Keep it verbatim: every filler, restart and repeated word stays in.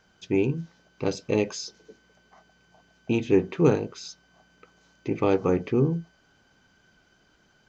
three plus x e to the two x divided by two